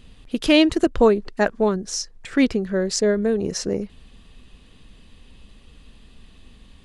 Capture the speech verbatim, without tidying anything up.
He came to the point at once, treating her ceremoniously.